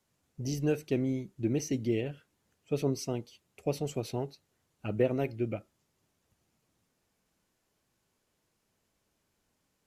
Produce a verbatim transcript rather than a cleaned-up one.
dix-neuf cami de Mességuères, soixante-cinq, trois cent soixante à Bernac-Debat